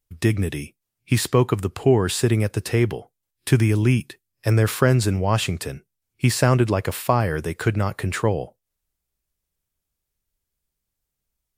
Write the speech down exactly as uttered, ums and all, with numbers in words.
dignity. He spoke of the poor sitting at the table, to the elite and their friends in Washington. He sounded like a fire they could not control.